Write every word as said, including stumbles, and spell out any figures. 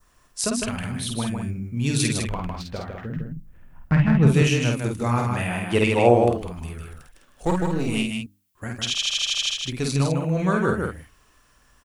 Sometimes, when musing upon this doctrine, I have a vision of the God-man getting old on the earth, horribly wretched, because no one will murder her.